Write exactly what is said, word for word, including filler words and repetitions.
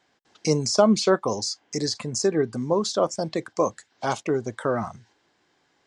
In some circles, it is considered the most authentic book after the Quran.